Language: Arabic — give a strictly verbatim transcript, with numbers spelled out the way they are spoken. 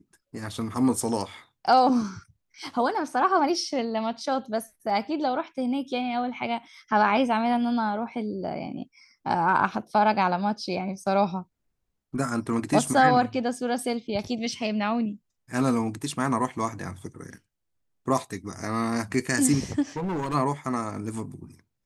يعني عشان محمد صلاح. اه. هو انا بصراحه ماليش في الماتشات، بس اكيد لو رحت هناك يعني اول حاجه هبقى عايزه اعملها ان انا اروح ال يعني آه، هتفرج على ماتش يعني بصراحه، لا انت ما جيتيش واتصور معانا. كده صوره سيلفي، اكيد مش هيمنعوني. انا لو ما جيتيش معانا اروح لوحدي على فكره يعني. براحتك بقى، انا كده كده هسيبك برشلونه وانا اروح انا ليفربول.